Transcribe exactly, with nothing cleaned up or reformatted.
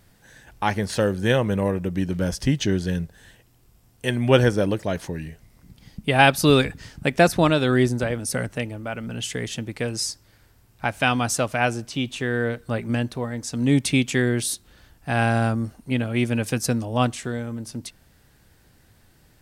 I can serve them in order to be the best teachers. And and what has that looked like for you? Yeah, absolutely. Like that's one of the reasons I even started thinking about administration, because I found myself as a teacher, like mentoring some new teachers, um, you know, even if it's in the lunchroom and some. Te-